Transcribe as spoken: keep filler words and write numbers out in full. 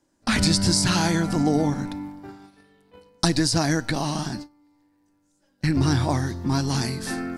I just desire the Lord. I desire God in my heart, my life.